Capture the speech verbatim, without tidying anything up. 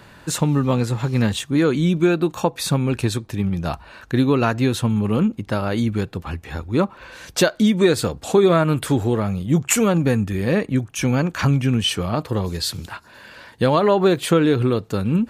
선물방에서 확인하시고요. 이 부에도 커피 선물 계속 드립니다. 그리고 라디오 선물은 이따가 이 부에 또 발표하고요. 자, 이 부에서 포효하는 두 호랑이 육중한 밴드의 육중한 강준우 씨와 돌아오겠습니다. 영화 러브 액츄얼리에 흘렀던